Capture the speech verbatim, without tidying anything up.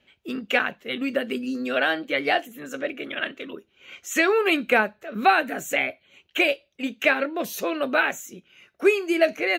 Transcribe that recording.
incatta e lui dà degli ignoranti agli altri senza sapere che è ignorante lui. Se uno incatta, va da sé che i carbo sono bassi, quindi la creatura